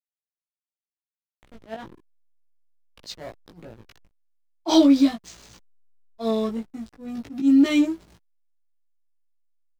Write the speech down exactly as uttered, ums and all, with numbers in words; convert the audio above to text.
Yeah. That's right. I'm good. Oh yes. Oh, this is going to be nice.